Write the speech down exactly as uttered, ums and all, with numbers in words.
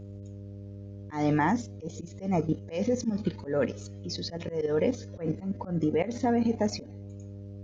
Además, existen allí peces multicolores y sus alrededores cuentan con diversa vegetación.